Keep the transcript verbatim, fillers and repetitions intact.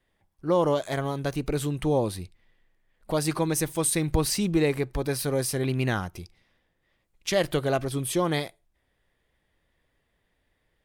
Loro erano andati presuntuosi, quasi come se fosse impossibile che potessero essere eliminati. Certo che la presunzione